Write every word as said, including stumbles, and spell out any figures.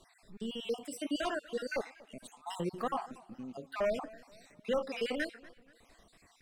Y este señor, que es médico, doctor, vio que era